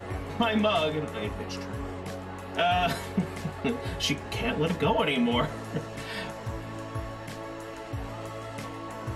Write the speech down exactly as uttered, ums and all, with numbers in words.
my mug, and I bitched her. Uh, she can't let it go anymore.